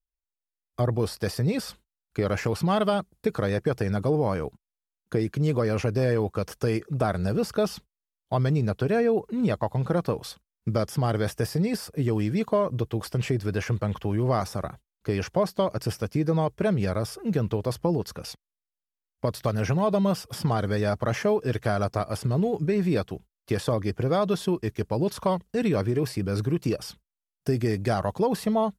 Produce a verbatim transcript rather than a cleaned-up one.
Ar bus tęsinys? Kai rašiau Smarvę, tikrai apie tai negalvojau. Kai knygoje žadėjau, kad tai dar ne viskas, omeny neturėjau nieko konkretaus. Bet Smarvės tęsinys jau įvyko du tūkstančiai dvidešimt penktųjų vasarą, kai iš posto atsistatydino premjeras Gintautas Paluckas. Pats to nežinodamas, Smarvėje aprašiau ir keletą asmenų bei vietų, tiesiogiai privedusių iki Palucko ir jo vyriausybės griūties. Taigi gero klausymo